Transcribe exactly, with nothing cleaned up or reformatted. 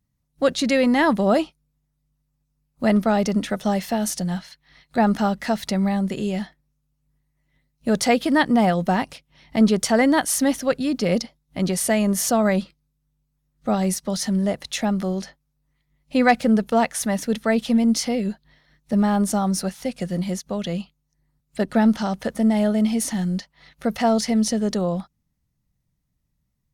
"What you doing now, boy?" When Bry didn't reply fast enough, Grandpa cuffed him round the ear. "You're taking that nail back, and you're telling that smith what you did, and you're saying sorry." Bry's bottom lip trembled. He reckoned the blacksmith would break him in two. The man's arms were thicker than his body. But Grandpa put the nail in his hand, propelled him to the door,